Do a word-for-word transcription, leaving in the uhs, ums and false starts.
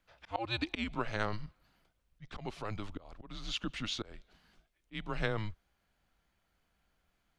How did Abraham become a friend of God? What does the scripture say? Abraham